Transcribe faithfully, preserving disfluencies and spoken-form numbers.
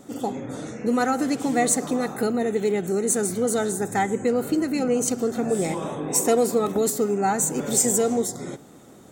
Numa roda de conversa aqui na Câmara de Vereadores, às duas horas da tarde, pelo fim da violência contra a mulher. Estamos no agosto lilás e precisamos